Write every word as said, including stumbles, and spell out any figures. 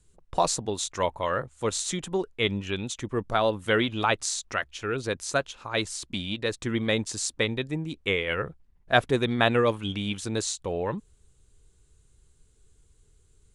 possible stroke horror for suitable engines to propel very light structures at such high speed as to remain suspended in the air, after the manner of leaves in a storm?